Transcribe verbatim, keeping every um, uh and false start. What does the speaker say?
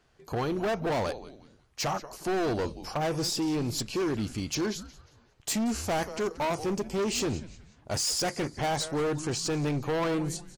Coin Web Wallet, chock full of privacy and security features. Two-factor authentication, a second password for sending coins.